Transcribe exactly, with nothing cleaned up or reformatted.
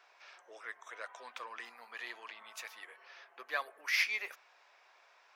o che raccontano le innumerevoli iniziative. Dobbiamo uscire